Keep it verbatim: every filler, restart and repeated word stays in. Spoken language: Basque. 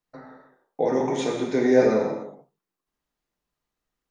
Oroko santutegia dago.